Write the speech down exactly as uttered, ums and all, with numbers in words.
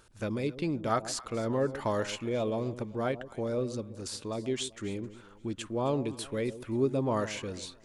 The mating ducks clamored harshly along the bright coils of the sluggish stream which wound its way through the marshes.